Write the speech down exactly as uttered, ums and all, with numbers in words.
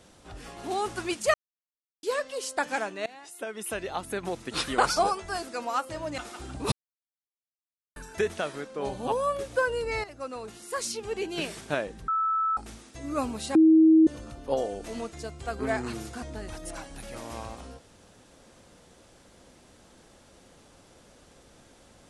ほんと道は日焼けしたからね。久々に汗もって聞きました。本当ですか。もう汗もに出た武闘派。本当にね、この久しぶりに、はい、うわもうシャー思っちゃったぐらい暑かったですね。暑かった今日は。